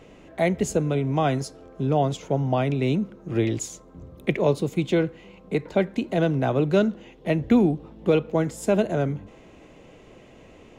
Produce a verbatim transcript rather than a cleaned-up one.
anti-submarine mines launched from mine-laying rails. It also featured a thirty millimeter naval gun and two twelve point seven millimeter